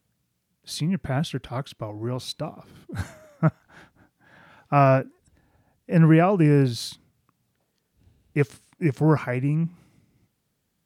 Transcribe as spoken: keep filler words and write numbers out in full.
senior pastor talks about real stuff. uh, and the reality is, if if we're hiding